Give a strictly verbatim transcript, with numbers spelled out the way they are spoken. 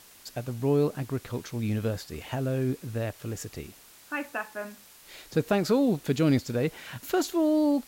at the Royal Agricultural University. Hello there, Felicity. Hi, Stefan. So thanks all for joining us today. First of all,